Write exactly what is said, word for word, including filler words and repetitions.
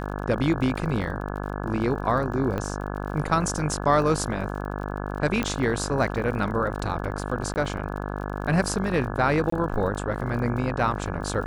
W B Kinnear, Leo R. Lewis, and Constance Barlow Smith have each year selected a number of topics for discussion and have submitted valuable reports recommending the adoption of certain